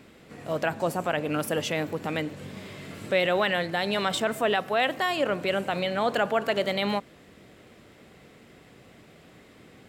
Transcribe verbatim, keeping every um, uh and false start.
otras cosas para que no se lo lleven justamente. Pero bueno, el daño mayor fue la puerta y rompieron también otra puerta que tenemos.